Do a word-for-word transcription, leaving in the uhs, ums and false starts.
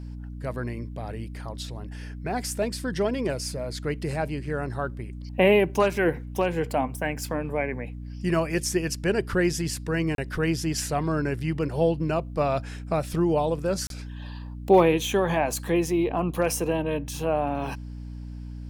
governing body council. And Max, thanks for joining us. Uh, it's great to have you here on Heartbeat. Hey, pleasure. Pleasure, Tom. Thanks for inviting me. You know, it's it's been a crazy spring and a crazy summer. And have you been holding up uh, uh, through all of this? Boy, it sure has. Crazy, unprecedented, uh,